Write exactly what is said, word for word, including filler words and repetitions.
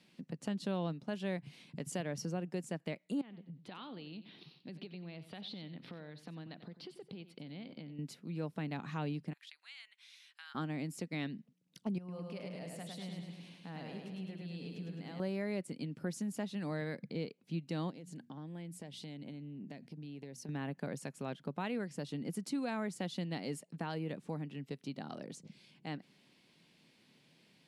potential and pleasure, et cetera. So there's a lot of good stuff there. And Dolly is giving away a session for someone that participates in it, and you'll find out how you can actually win uh, on our Instagram. And you will get a session. Uh, it can either be, if you live in the L A area, it's an in-person session, or if you don't, it's an online session, and that can be either a somatica or a sexological bodywork session. It's a two-hour session that is valued at four hundred fifty dollars. Um,